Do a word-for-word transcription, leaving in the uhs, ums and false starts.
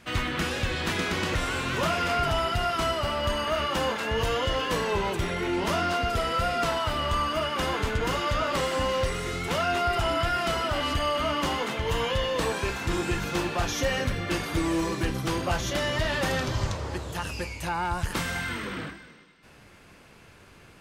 בשם, בטח בטח